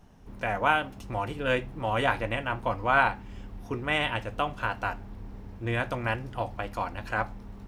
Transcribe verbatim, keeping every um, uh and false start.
แต่ว่าหมอที่เลยหมออยากจะแนะนำก่อนว่าคุณแม่อาจจะต้องผ่าตัดเนื้อตรงนั้นออกไปก่อนนะครับ